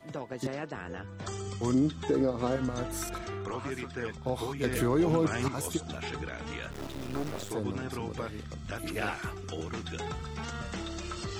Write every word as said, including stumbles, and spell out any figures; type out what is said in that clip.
Događaja dana. Und der Heimat. Provjerite koji je online host našeg radija. Slobodna Evropa, ja, Org.